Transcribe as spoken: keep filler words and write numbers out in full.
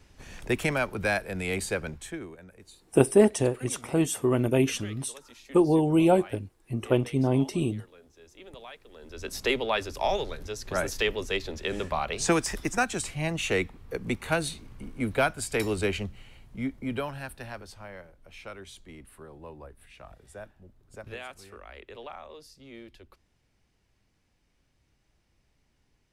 They came out with that in the A seven too, and it's the theatre is closed for renovations, but will reopen in twenty nineteen. Even the Leica lenses, it stabilizes all the lenses because right. the stabilization's in the body. So it's it's not just handshake, because you've got the stabilization. You you don't have to have as high a, a shutter speed for a low light shot. Is that is that? That's right. It allows you to.